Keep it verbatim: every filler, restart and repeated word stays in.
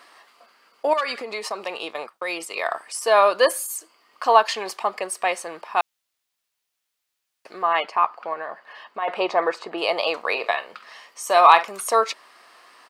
Or you can do something even crazier. So this collection is Pumpkin Spice and Pug. My top corner, my page numbers to be in a raven. So I can search